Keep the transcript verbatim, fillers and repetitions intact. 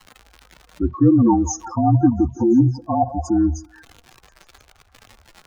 The criminals taunted the police officers